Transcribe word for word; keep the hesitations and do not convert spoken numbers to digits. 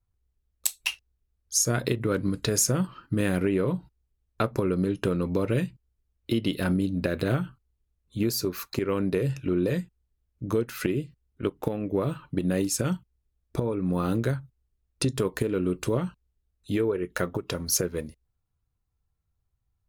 Sir Edward Mutesa me aryo, Apollo Milton Obote, Idi Amin Dada, Yusuf Kironde Lule, Godfrey Lukongwa Binaisa, Paul Mwanga, Tito Okello Lutwa, Yoweri Kaguta Museveni.